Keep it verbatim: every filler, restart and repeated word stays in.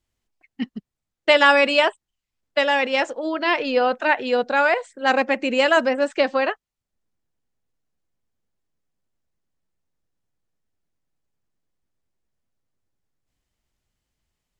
¿Te la verías, te la verías una y otra y otra vez? ¿La repetirías las veces que fuera?